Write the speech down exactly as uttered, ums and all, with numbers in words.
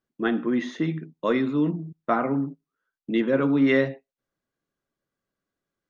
Mae'n bwysig oeddwn, barwn, nifer y wyau.